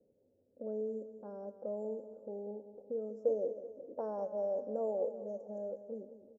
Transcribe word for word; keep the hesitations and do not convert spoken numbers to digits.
We are going to Q C, but not that week.